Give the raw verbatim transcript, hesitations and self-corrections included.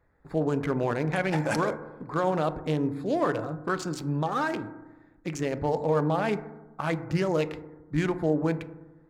full winter morning, having gro- grown up in Florida versus my example or my idyllic, beautiful winter